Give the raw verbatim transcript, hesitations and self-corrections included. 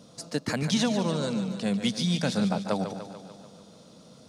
단기적으로는 그냥 위기가 저는 맞다고 보고